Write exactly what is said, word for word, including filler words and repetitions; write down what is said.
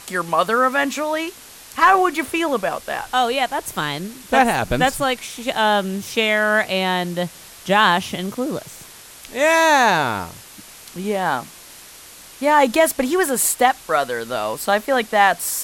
your mother eventually. How would you feel about that? Oh, yeah, that's fine. That's, that happens. That's like sh- um, Cher and Josh in Clueless. Yeah. Yeah. Yeah, I guess, but he was a stepbrother, though, so I feel like that's